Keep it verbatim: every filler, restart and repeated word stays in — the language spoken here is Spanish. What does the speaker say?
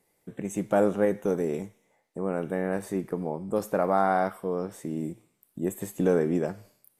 el principal reto de, de, bueno, tener así como dos trabajos y, y este estilo de vida.